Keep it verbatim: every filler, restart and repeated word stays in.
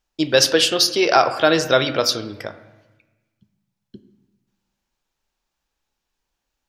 I bezpečnosti a ochrany zdraví pracovníka.